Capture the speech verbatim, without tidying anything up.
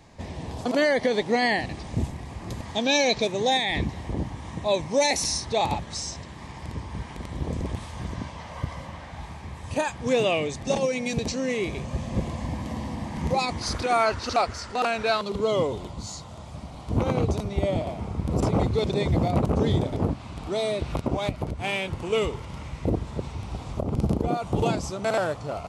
America the Grand. America the land of rest stops. Cat willows blowing in the tree. Rock star trucks flying down the roads. Birds in the air. Sing a good thing about freedom. Red, white, and blue. God bless America.